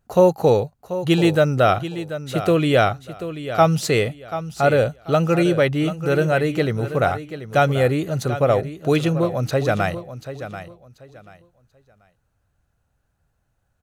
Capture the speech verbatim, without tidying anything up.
ख'-ख', गिल्ली-डांडा, सित'लिया, काम्चे आरो लंगड़ी बायदि दोरोङारि गेलेमुफोरा गामियारि ओनसोलफोराव बयजोंबो अनसायजानाय।